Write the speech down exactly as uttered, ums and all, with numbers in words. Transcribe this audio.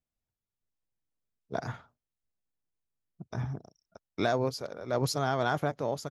لا لا بص لا بص انا عارف انا عارف ان انت اصلا